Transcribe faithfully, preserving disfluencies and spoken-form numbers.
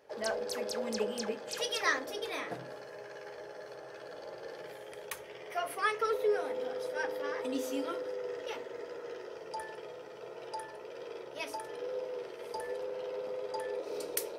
That looks like one digging bitch. Take it out, take it out. Go flying close to the windows. Fly, fly. Can you see them? Yeah. Yes.